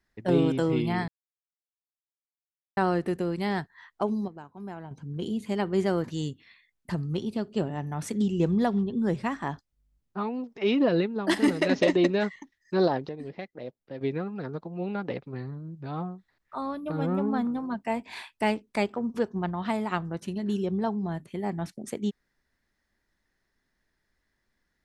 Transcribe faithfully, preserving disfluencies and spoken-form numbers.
Từ thì từ thì nha. Trời, từ từ nha. Ông mà bảo con mèo làm thẩm mỹ, thế là bây giờ thì thẩm mỹ theo kiểu là nó sẽ đi liếm lông những người khác hả? không, ý là liếm lông tức là nó sẽ đi, nó nó làm cho người khác đẹp, tại vì nó lúc nào nó cũng muốn nó đẹp mà. Đó. Ờ, nhưng mà nhưng mà Đó. nhưng mà cái cái cái công việc mà nó hay làm đó chính là đi liếm lông mà, thế là nó cũng sẽ đi